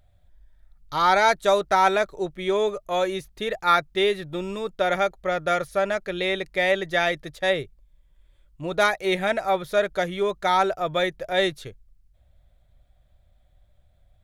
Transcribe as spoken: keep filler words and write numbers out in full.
आड़ा चौतालक उपयोग अस्थिर आ तेज दुनू तरहक प्रदर्शनक लेल कयल जाइत छै, मुदा एहन अवसर कहिओ काल अबैत अछि।